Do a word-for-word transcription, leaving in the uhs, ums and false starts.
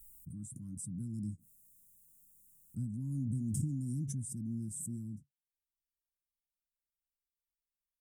responsibility. I've long been keenly interested in this field.